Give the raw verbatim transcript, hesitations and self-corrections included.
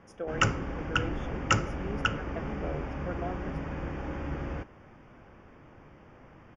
Storage configuration is used on heavy loads or longer